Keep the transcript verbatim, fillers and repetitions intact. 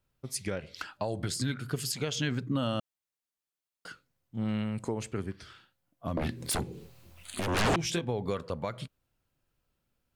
цигари. А обясни ли какъв е сегашният вид на... Какво имаш предвид? Ами, въобще Българ табак и